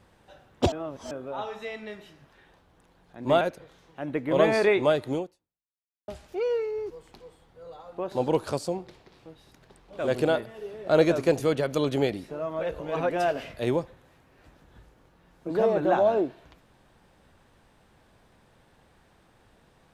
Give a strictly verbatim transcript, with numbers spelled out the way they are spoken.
عاوزين نمشي. ما عندك قميري مايك ميوت. مبروك خصم. لكن انا قلت لك انت في وجه عبد الله الجميري. السلام عليكم يا رجاله. ايوه كمل. لا